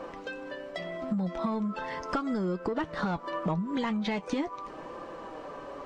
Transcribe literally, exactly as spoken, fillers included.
Một hôm, con ngựa của Bách Hợp bỗng lăn ra chết.